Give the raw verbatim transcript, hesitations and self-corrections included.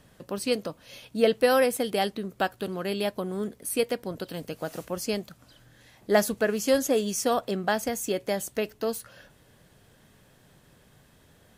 por ciento, y el peor es el de alto impacto en Morelia con un siete punto treinta y cuatro por ciento. La supervisión se hizo en base a siete aspectos